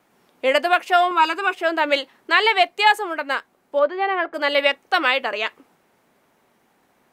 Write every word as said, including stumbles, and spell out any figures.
ഇടതുപക്ഷവും വലതുപക്ഷവും തമ്മിൽ നല്ല വ്യത്യാസമുണ്ടെന്ന് പൊതുജനങ്ങൾക്ക് നല്ല വ്യക്തമായിട്ടറിയാം.